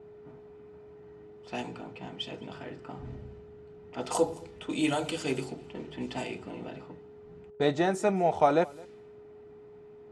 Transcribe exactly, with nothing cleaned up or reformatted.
سعی میکنم که همیشه از اینا خرید کنم. حتی خب تو ایران که خیلی خوب نمیتونی تهیه کنی، ولی خب به جنس مخالف